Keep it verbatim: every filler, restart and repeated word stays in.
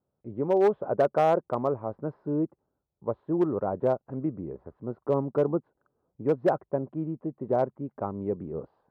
یِمو اوس اداکار کمل ہاسنَس سۭتۍ وسول راجا ایم بی بی ایسَس منٛز کٲم کٔرمٕژ، یۄس زِ اکھ تنقیٖدی تہٕ تجارتی کامیٲبی ٲس۔